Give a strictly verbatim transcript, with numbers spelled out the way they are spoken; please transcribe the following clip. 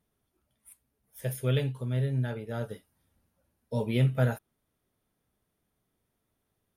Se suelen comer en Navidades o bien para